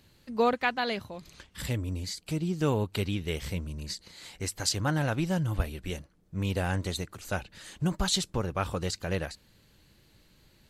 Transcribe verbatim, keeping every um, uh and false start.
Gorka Talejo. Géminis, querido o queride Géminis, esta semana la vida no va a ir bien. Mira antes de cruzar, no pases por debajo de escaleras.